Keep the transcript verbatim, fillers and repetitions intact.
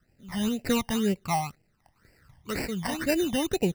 勉強というか、まあ、全然どういうとこ